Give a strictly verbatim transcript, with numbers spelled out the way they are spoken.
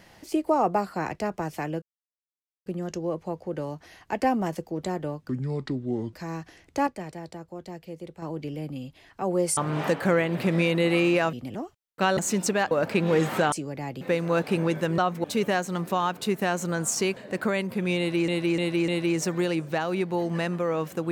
စီကွာဘခအတပါစာလကညောတဝဖို့ခုတော့အတမစကူတာတော့ကညောတဝခါတတာတာတာကောတာခဲတဲ့ပါအိုဒီလဲနေအဝဲ the Karen community of since about working with uh, been working with them love two thousand five two thousand six the Karen community is a really valuable member of the